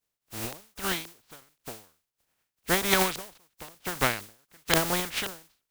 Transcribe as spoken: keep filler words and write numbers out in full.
one three seven four. Radio is also sponsored by American Family Insurance.